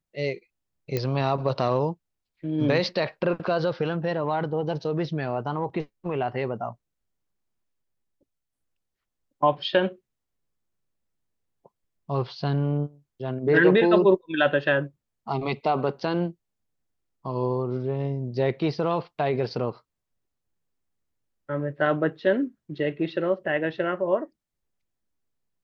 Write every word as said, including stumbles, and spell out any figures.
ए, इसमें आप बताओ, हम्म। बेस्ट एक्टर का जो फिल्म फेयर अवार्ड दो हज़ार चौबीस में हुआ था ना, वो किसको मिला था, ये बताओ। ऑप्शन। ऑप्शन, रणबीर रणबीर कपूर, कपूर को मिला था शायद। अमिताभ बच्चन, और जैकी श्रॉफ, टाइगर श्रॉफ। अमिताभ बच्चन, जैकी श्रॉफ, टाइगर श्रॉफ और